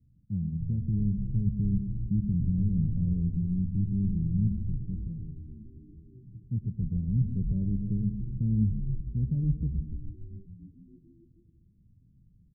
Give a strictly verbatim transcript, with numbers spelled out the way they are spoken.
Um, executive coaches, you can hire and fire as many people as you want. Just look at, look at the Browns. They're probably still playing, they're probably still